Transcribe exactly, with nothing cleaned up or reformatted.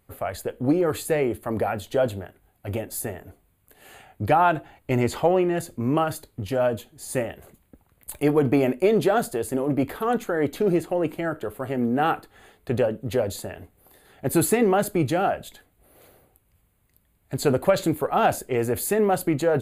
sacrifice that we are saved from God's judgment against sin. God, in His holiness, must judge sin. It would be an injustice and it would be contrary to His holy character for Him not to judge sin. And so sin must be judged. And so the question for us is, if sin must be judged,